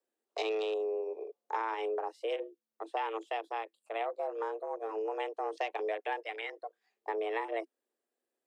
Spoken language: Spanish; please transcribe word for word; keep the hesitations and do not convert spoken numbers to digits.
en, en, ah, en Brasil. O sea, no sé, o sea, creo que el man como que en un momento, no sé, cambió el planteamiento. También las